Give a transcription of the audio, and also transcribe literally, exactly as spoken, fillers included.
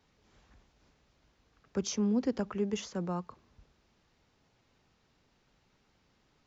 почему ты так любишь собак